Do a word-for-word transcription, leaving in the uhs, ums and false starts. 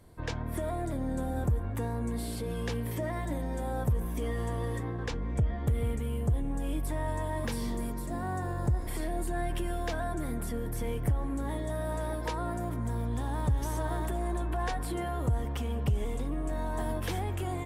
Fell in love with the machine, fell in love with you. Baby, when we touch, when we touch, feels like you were meant to take all my love, all of my love. Something about you, I can't get enough. I can't get